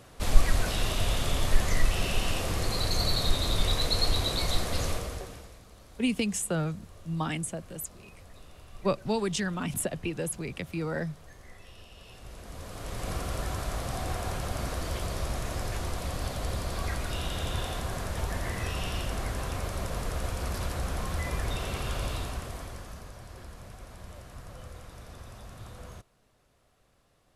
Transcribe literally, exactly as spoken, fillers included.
What do you think's the mindset this week? What What would your mindset be this week if you were?